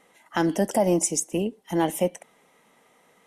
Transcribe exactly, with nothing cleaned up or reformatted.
Amb tot cal insistir en el fet que